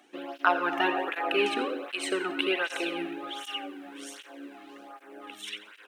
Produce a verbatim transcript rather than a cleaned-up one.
aguardar por aquello y solo quiero aquello.